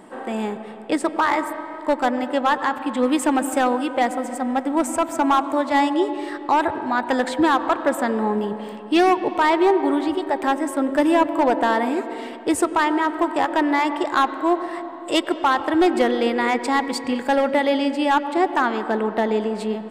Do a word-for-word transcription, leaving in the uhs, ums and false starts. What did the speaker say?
सकते हैं। इस उपाय को करने के बाद आपकी जो भी समस्या होगी पैसों से संबंधित वो सब समाप्त हो जाएंगी और माता लक्ष्मी आप पर प्रसन्न होंगी। ये उपाय भी हम गुरुजी की कथा से सुनकर ही आपको बता रहे हैं। इस उपाय में आपको क्या करना है कि आपको एक पात्र में जल लेना है, चाहे आप स्टील का लोटा ले लीजिए आप, चाहे तांबे का लोटा ले लीजिए।